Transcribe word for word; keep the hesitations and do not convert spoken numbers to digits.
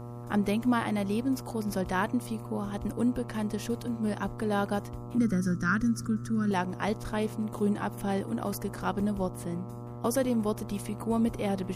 Am Denkmal einer lebensgroßen Soldatenfigur hatten Unbekannte Schutt und Müll abgelagert. Hinter der Soldatenskulptur lagen Altreifen, Grünabfall und ausgegrabene Wurzeln. Außerdem wurde die Figur mit Erde